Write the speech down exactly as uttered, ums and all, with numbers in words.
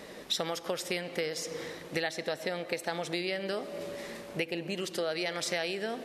Somos conscientes de la situación que estamos viviendo, de que el virus todavía no se ha ido.